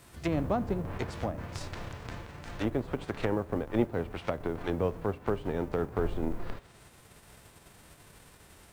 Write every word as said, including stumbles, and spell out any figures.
Dan Bunting explains. You can switch the camera from any player's perspective in both first person and third person.